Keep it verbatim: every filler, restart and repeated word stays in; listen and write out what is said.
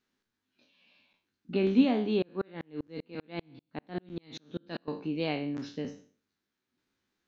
Geldialdi egoeran leudeke orain Katalunian sortutako kidearen ustez.